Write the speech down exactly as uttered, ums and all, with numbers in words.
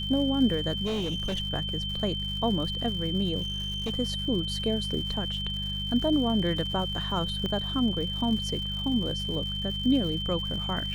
No wonder that William pushed back his plate almost every meal, with his food scarcely touched, and then wandered about the house with that hungry, homesick, homeless look that nearly broke her heart.